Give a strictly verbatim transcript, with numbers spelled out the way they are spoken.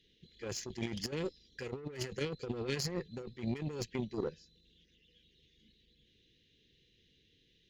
que s'utilitzà carbó vegetal com a base del pigment de les pintures.